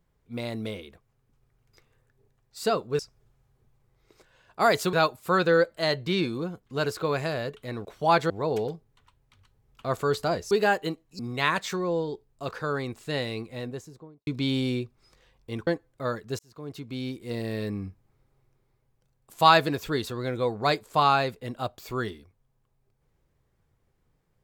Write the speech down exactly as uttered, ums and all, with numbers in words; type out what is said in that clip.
man-made. So, with all right, so without further ado, let us go ahead and quadra roll our first dice. We got a natural occurring thing, and this is going to be in, or this is going to be in five and a three. So we're going to go right five and up three.